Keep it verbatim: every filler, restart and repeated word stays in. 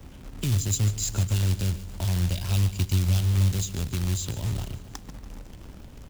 It was also discovered later on that Hello Kitty run models were being used online.